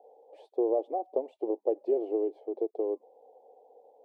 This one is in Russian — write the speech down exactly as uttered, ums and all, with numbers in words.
что важна в том, чтобы поддерживать вот это вот